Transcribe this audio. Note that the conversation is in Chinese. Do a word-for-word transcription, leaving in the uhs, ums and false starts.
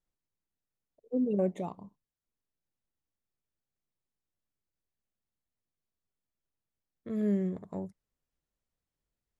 都没有找。嗯，哦，